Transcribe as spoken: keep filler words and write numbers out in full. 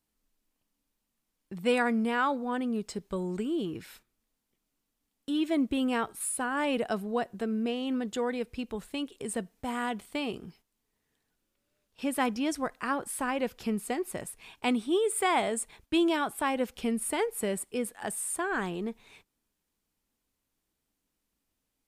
they are now wanting you to believe, even being outside of what the main majority of people think is a bad thing. His ideas were outside of consensus. And he says being outside of consensus is a sign